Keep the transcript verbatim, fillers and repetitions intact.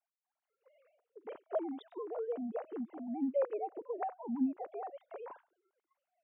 Esanezko gaude handiak internamente geratuko da komunikazioa bestea.